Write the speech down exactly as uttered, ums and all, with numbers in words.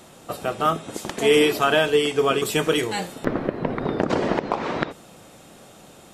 करदा कि सारिਆਂ ਲਈ ਦੀਵਾਲੀ ਖੁਸ਼ੀਆਂ ਭਰੀ ਹੋ।